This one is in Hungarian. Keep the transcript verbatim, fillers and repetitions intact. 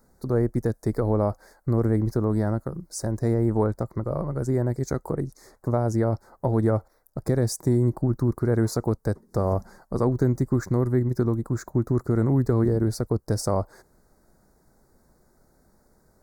oda építették, ahol a norvég mitológiának a szent helyei voltak, meg, a, meg az ilyenek, és akkor így kvázi, a, ahogy a, a keresztény kultúrkör erőszakot tett a, az autentikus norvég mitológikus kultúrkörön, úgy, ahogy erőszakot tesz a